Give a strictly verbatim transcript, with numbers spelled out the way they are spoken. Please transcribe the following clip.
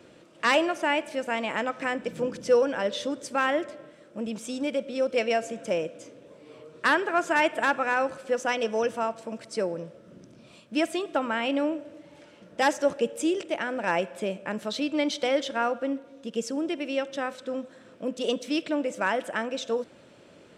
Einerseits für seine anerkannte Funktion als Schutzwald und im Sinne der Biodiversität. Andererseits aber auch für seine Wohlfahrtsfunktion. Wir sind der Meinung, dass durch gezielte Anreize an verschiedenen Stellschrauben die gesunde Bewirtschaftung und die Entwicklung des Walds angestoßen